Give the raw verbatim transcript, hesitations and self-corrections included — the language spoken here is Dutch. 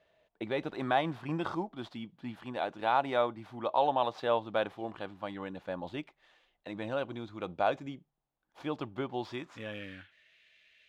ik weet dat in mijn vriendengroep, dus die, die vrienden uit de radio, die voelen allemaal hetzelfde bij de vormgeving van You're in F M als ik. En ik ben heel erg benieuwd hoe dat buiten die filterbubbel zit. Ja, ja, ja.